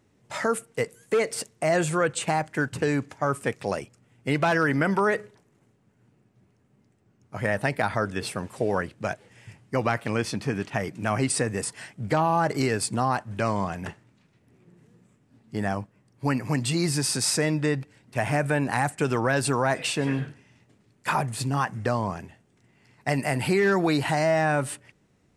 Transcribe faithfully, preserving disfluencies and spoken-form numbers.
Perf- it fits Ezra chapter two perfectly. Anybody remember it? Okay, I think I heard this from Corey, but go back and listen to the tape. No, he said this, God is not done. You know, when, when Jesus ascended to heaven after the resurrection, God's not done. And, and here we have